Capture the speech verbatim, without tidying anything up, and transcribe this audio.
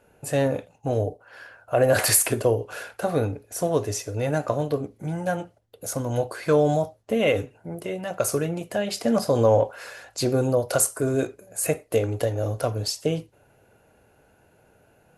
全然、もう、あれなんですけど、多分そうですよね。なんか本当みんな、その目標を持って、で、なんかそれに対してのその自分のタスク設定みたいなのを多分していっ